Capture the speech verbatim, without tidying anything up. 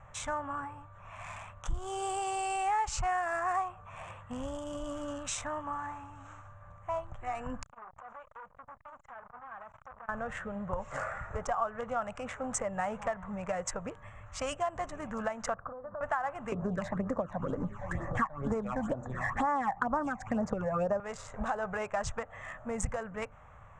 সময় কি আশায় এই সময়। তবে একটুকুটাই ছাড়বো না, আর একটা গানও শুনবো যেটা অলরেডি অনেকেই শুনছেন, নায়িকার ভূমিকায় ছবি। সেই গানটা যদি দু লাইন চট করে দেয়, তবে তার আগে দেবদুতদার সাথে একটু কথা বলে নিই। হ্যাঁ দেবদুতদা, হ্যাঁ আবার মাঝখানে চলে যাবো, এটা বেশ ভালো ব্রেক আসবে, মিউজিক্যাল ব্রেক।